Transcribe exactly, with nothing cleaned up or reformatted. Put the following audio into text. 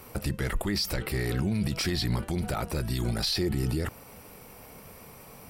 per questa che è l'undicesima puntata di una serie di argomenti